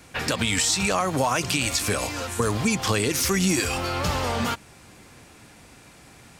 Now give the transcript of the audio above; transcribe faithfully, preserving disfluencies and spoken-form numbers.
W C R Y Gatesville, where we play it for you.